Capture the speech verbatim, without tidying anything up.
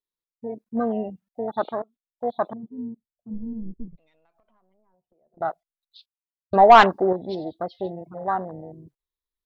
ครูมึงกูขอโทษกูขอโทษที่ทำให้มึงรู้สึกอย่างนั้นแล้วก็ทำให้งานเสียแบบเมื่อวานกูอยู่ประชุมทั้งวันอย่างมึง